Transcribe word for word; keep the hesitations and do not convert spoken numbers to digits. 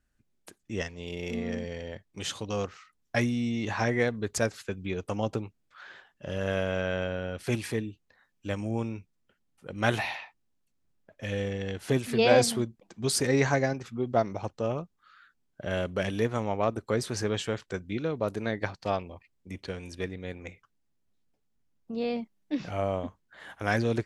يعني مم. مش خضار، اي حاجه بتساعد في التتبيله. طماطم، آه فلفل، ليمون، ملح، آه فلفل بقى ياه. اسود. بصي اي حاجه عندي في البيت بعمل- بحطها، آه بقلبها مع بعض كويس واسيبها شويه في التتبيله وبعدين اجي احطها على النار. دي بتبقى بالنسبه لي مية المية. ياه. اه. انا عايز اقول